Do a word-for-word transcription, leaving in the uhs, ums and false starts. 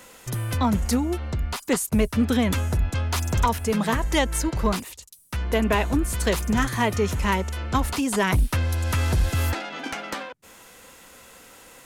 Und du bist mittendrin. Auf dem Rad der Zukunft. Denn bei uns trifft Nachhaltigkeit auf Design.